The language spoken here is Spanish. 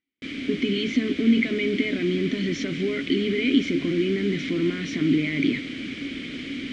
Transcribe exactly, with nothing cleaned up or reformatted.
Utilizan únicamente herramientas de software libre y se coordinan de forma asamblearia.